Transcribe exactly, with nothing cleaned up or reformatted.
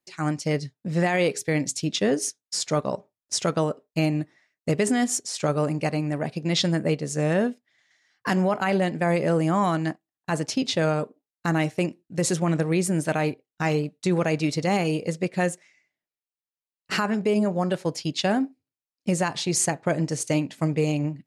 talented, very experienced teachers struggle, struggle in their business, struggle in getting the recognition that they deserve. And what I learned very early on as a teacher, and I think this is one of the reasons that I, I do what I do today, is because having being a wonderful teacher is actually separate and distinct from being